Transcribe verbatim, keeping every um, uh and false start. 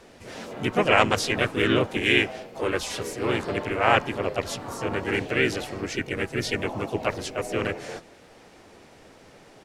di programma sia quello che con le associazioni, con i privati, con la partecipazione delle imprese sono riusciti a mettere insieme come compartecipazione